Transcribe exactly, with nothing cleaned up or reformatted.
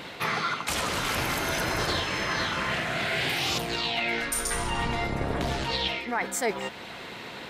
Right, so